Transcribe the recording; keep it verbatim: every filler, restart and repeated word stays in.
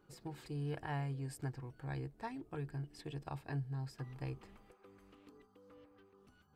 smoothly uh, use natural provided time, or you can switch it off and now set date.